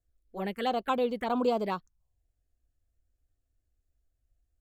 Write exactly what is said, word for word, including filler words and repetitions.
உனக்கெல்லாம் ரெக்கார்டு எழுதி தர முடியாதுடா.